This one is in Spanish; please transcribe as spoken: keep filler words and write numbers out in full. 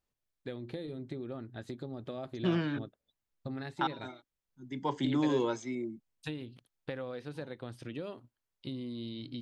¿De un qué? De un tiburón, así como todo afilado, como, como una sierra. Ah, tipo Y pero filudo, así. sí, pero eso se reconstruyó y,